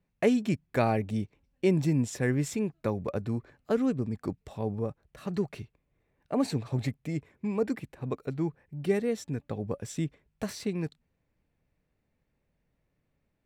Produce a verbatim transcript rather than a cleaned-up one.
ꯑꯩꯒꯤ ꯀꯥꯔꯒꯤ engine servicing ꯇꯧꯕ ꯑꯗꯨ ꯑꯔꯣꯏꯕ ꯃꯤꯀꯨꯞ ꯐꯥꯎꯕ ꯊꯥꯗꯣꯛꯈꯤ, ꯑꯃꯁꯨꯡ ꯍꯧꯖꯤꯛꯇꯤ ꯃꯗꯨꯒꯤ ꯊꯕꯛ ꯑꯗꯨ ꯒꯦꯔꯦꯖꯅ ꯇꯧꯕ ꯑꯁꯤ ꯇꯁꯦꯡꯅ